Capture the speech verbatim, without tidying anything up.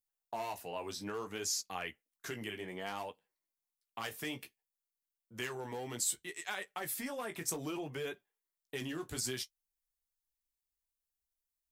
awful. I was nervous. I couldn't get anything out. I think there were moments. I, I feel like it's a little bit in your position